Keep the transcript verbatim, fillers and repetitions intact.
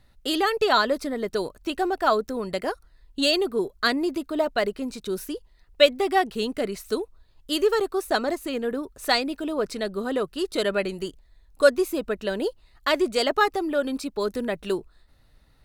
ఇలాంటి ఆలోచనలతో తికమక అవుతూ ఉండగా ఏనుగు అన్ని దిక్కులా పరికించి చూసి పెద్దగా ఘీంకరిస్తూ ఇదివరకు సమరసేనుడూ సైనికులూ వచ్చిన గుహలోకి చొరబడింది కొద్దిసేపట్లోనే అది జలపాతంలోనుంచి పోతున్నట్లు.